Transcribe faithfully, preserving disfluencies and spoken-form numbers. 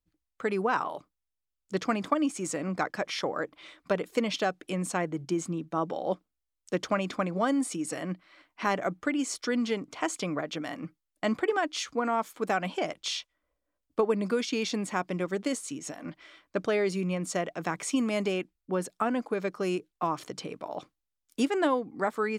pretty well. The twenty twenty season got cut short, but it finished up inside the Disney bubble. The twenty twenty-one season had a pretty stringent testing regimen and pretty much went off without a hitch. But when negotiations happened over this season, the players' union said a vaccine mandate was unequivocally off the table, even though referees